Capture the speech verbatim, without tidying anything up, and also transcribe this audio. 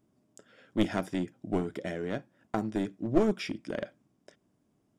We have the work area and the worksheet layer.